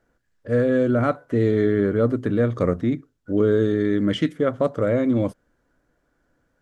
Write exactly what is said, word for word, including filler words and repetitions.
آه لعبت رياضة اللي هي الكاراتيه، ومشيت فيها فترة يعني.